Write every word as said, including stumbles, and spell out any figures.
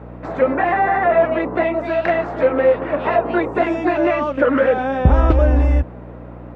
Everything's an instrument. Everything's an instrument.